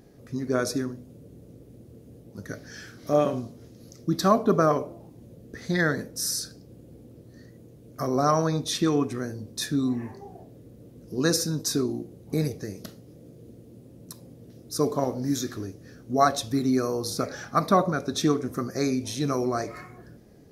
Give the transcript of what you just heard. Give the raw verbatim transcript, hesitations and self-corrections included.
Can you guys hear me? Okay. Um, we talked about parents allowing children to listen to anything, so-called musically, watch videos. I'm talking about the children from age, you know, like